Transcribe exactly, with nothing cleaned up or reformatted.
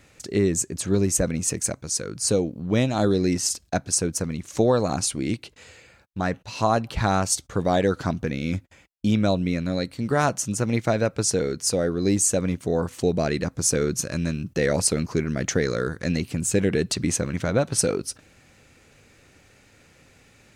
is it's really seventy-six episodes. So when I released episode seventy-four last week, my podcast provider company emailed me and they're like, congrats on seventy-five episodes. So I released seventy-four full-bodied episodes, and then they also included my trailer, and they considered it to be seventy-five episodes.